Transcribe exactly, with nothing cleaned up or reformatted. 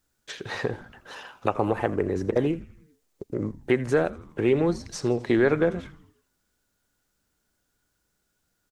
رقم واحد بالنسبة لي بيتزا بريموز سموكي برجر.